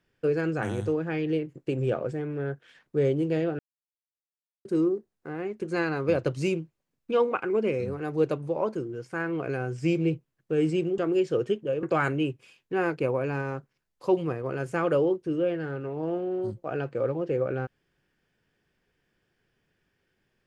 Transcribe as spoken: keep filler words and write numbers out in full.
Thời gian rảnh thì À. tôi hay lên tìm hiểu xem ờ, về những cái gọi là thứ đấy, thực ra là với Ừ. cả tập gym. Nhưng ông bạn có thể Ừ. gọi là vừa tập võ thử sang gọi là gym đi. Với gym cũng trong cái sở thích đấy an toàn đi. Nên là kiểu gọi là không phải gọi là giao đấu các thứ, hay là nó Ừ. gọi là kiểu nó có thể gọi là